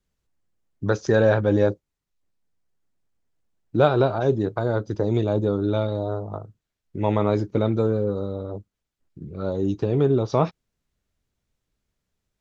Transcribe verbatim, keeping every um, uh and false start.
بس يا اهبل. لا لا، عادي، الحاجة بتتعمل عادي، أقول لها يا ماما أنا عايز الكلام ده آه، يتعمل لو سمحت.